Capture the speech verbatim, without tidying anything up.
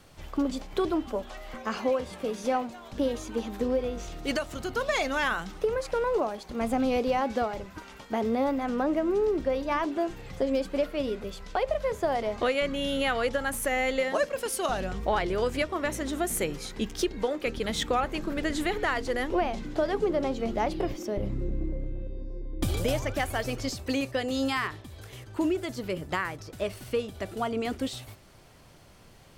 Como de tudo um pouco. Arroz, feijão, peixe, verduras. E da fruta também, não é? Tem umas que eu não gosto, mas a maioria eu adoro. Banana, manga, hum, goiaba, são as minhas preferidas. Oi, professora. Oi, Aninha. Oi, dona Célia. Oi, professora. Olha, eu ouvi a conversa de vocês. E que bom que aqui na escola tem comida de verdade, né? Ué, toda comida não é de verdade, professora? Deixa que essa gente explica, Aninha. Comida de verdade é feita com alimentos